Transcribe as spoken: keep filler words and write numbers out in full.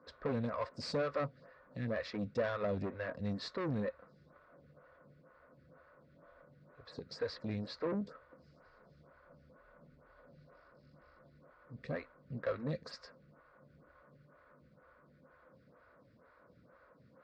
It's pulling it off the server and actually downloading that and installing it. We've successfully installed. Okay, and go next.